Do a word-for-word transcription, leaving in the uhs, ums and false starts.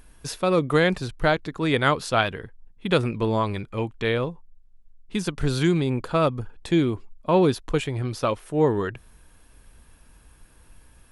This fellow Grant is practically an outsider. He doesn't belong in Oakdale. He's a presuming cub, too, always pushing himself forward.